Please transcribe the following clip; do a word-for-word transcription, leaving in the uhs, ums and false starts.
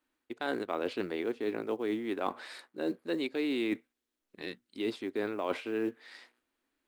没办法的事，每个学生都会遇到。那那你可以，呃，也许跟老师